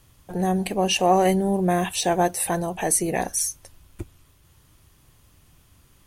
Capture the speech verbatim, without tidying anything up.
شبنم که با شعاع نور محو شود فناپذیر است.